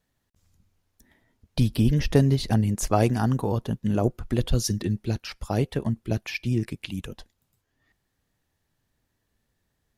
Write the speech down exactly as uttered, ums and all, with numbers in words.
Die gegenständig an den Zweigen angeordneten Laubblätter sind in Blattspreite und Blattstiel gegliedert.